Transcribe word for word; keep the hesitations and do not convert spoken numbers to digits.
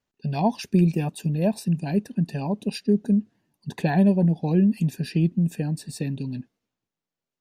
Danach spielte er zunächst in weiteren Theaterstücken und kleineren Rollen in verschiedenen Fernsehsendungen.